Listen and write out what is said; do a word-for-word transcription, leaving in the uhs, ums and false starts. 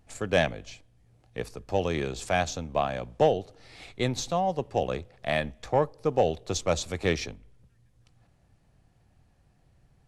for damage. If the pulley is fastened by a bolt, install the pulley and torque the bolt to specification.